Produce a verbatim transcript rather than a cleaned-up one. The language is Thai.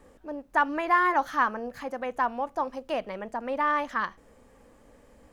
มันจำไม่ได้หรอกค่ะมันใครจะไปจำว่าจองแพ็กเกจไหนมันจำไม่ได้ค่ะ